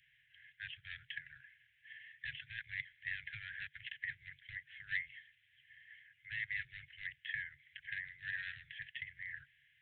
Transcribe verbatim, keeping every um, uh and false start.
That's without a tuner. Incidentally, the antenna happens to be a one point three, maybe a one point two, depending on where you're at on fifteen meter.